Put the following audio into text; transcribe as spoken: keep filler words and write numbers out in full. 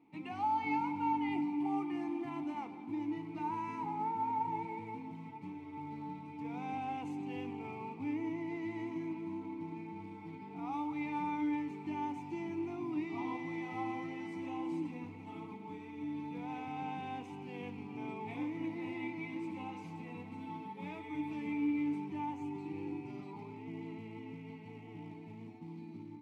And all your money won't another minute by. Dust in the wind. All we are is dust in the wind. All we are is dust in the wind. Dust in the wind. Everything is dust in the wind. Everything is dust in the wind.